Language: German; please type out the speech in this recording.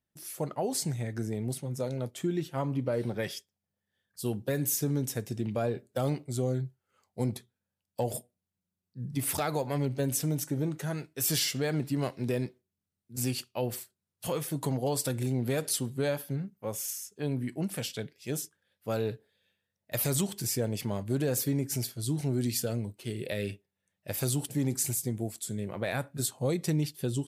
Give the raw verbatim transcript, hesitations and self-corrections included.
von außen her gesehen muss man sagen, natürlich haben die beiden recht. So, Ben Simmons hätte den Ball danken sollen und auch die Frage, ob man mit Ben Simmons gewinnen kann, es ist schwer mit jemandem, der sich auf Teufel komm raus dagegen wehrt zu werfen, was irgendwie unverständlich ist, weil er versucht es ja nicht mal. Würde er es wenigstens versuchen, würde ich sagen, okay, ey, er versucht wenigstens den Wurf zu nehmen. Aber er hat bis heute nicht versucht,